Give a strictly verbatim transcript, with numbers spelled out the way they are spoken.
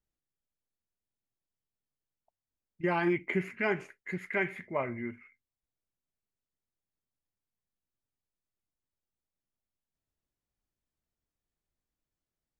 Yani kıskanç, kıskançlık var diyorsun.